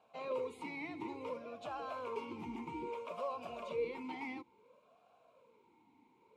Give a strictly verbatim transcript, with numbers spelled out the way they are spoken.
उसे भूल जाऊं वो मुझे मैं